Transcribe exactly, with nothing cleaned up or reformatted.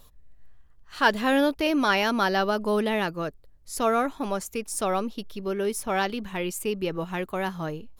সাধাৰণতে মায়ামালাৱাগওলা ৰাগত স্বৰৰ সমষ্টিত স্বৰম শিকিবলৈ চৰালি ভাৰিচেই ব্যৱহাৰ কৰা হয়।